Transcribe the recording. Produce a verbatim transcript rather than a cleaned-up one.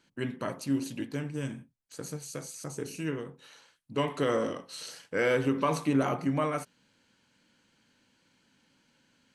une partie aussi de tes biens. Ça, ça, ça, ça, c'est sûr. Donc, euh, euh, je pense que l'argument là,